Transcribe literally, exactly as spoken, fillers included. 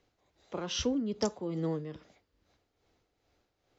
прошу не такой номер